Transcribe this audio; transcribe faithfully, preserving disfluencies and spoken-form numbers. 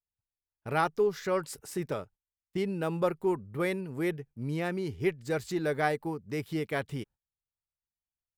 रातो सर्ट्ससित तिन नम्बरको Dwyane Wade Miami Heat jersey लगाएको देखिएका थिए।